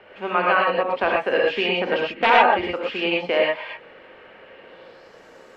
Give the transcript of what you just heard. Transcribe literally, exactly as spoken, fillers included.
wymagane podczas przyjęcia do szpitala, czyli jest to przyjęcie